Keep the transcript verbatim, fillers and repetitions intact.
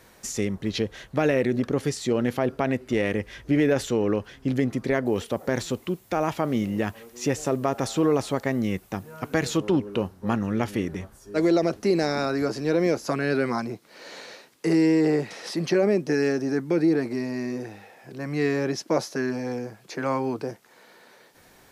Semplice. Valerio di professione fa il panettiere, vive da solo. Il ventitré agosto ha perso tutta la famiglia, si è salvata solo la sua cagnetta. Ha perso tutto, ma non la fede. Da quella mattina dico, signore mio, sto nelle tue mani. E sinceramente ti devo dire che le mie risposte ce le ho avute.